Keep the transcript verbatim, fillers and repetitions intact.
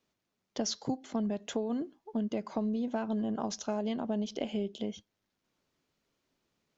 Das Coupe von Bertone und der Kombi waren in Australien aber nicht erhältlich.